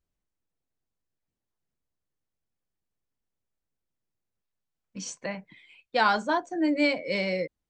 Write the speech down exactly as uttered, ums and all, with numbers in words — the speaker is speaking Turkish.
İşte ya zaten hani